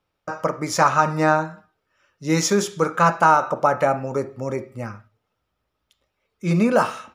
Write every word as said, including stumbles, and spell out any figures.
perpisahannya, Yesus berkata kepada murid-muridnya, "Inilah